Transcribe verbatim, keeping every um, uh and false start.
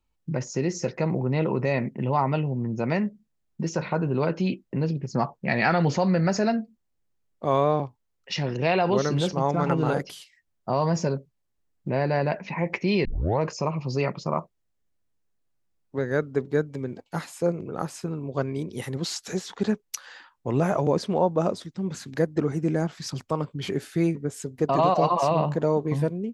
بس لسه الكام اغنيه القدام اللي هو عملهم من زمان لسه لحد دلوقتي الناس بتسمعهم. يعني انا مصمم مثلا اه، شغاله، وانا بص مش الناس معاهم بتسمعها انا لحد دلوقتي. معاكي. اه مثلا. لا لا لا، في حاجات كتير بقولك الصراحه فظيع بصراحه. بجد بجد من احسن من احسن المغنيين، يعني بص تحسه كده. والله هو اسمه اه بهاء سلطان، بس بجد الوحيد اللي عارف يسلطنك، مش افيه بس، بجد ده اه تقعد اه تسمعه اه كده وهو اه. بيغني.